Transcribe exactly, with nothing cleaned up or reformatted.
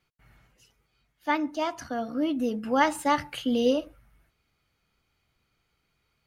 vingt-quatre rue des Bois Sarclés